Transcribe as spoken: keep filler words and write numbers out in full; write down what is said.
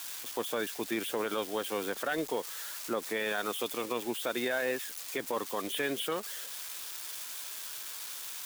puesto a discutir sobre los huesos de Franco. Lo que a nosotros nos gustaría es que por consenso